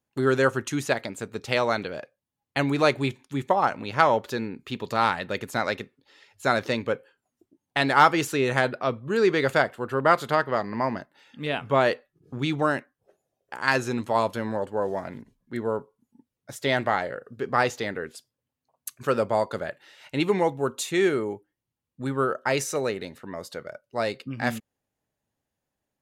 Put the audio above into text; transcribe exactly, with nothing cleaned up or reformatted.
We were there for two seconds at the tail end of it. And we like, we, we fought and we helped and people died. Like, it's not like it, it's not a thing, but, and obviously it had a really big effect, which we're about to talk about in a moment. Yeah. But we weren't as involved in World War One. We were a standby or bystanders for the bulk of it. And even World War Two, we were isolating for most of it. Like, mm-hmm. F-